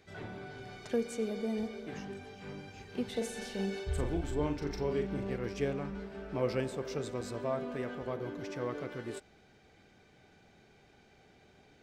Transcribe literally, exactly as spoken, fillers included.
Trójcy jedyny i wszyscy święci. Co Bóg złączył, człowiek niech nie rozdziela. Małżeństwo przez was zawarte, ja powagę Kościoła katolickiego.